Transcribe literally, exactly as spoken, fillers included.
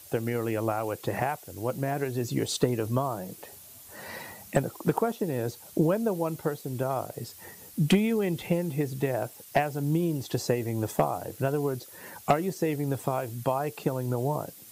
They merely allow it to happen. What matters is your state of mind. And the, the question is, when the one person dies, do you intend his death as a means to saving the five? In other words, are you saving the five by killing the one?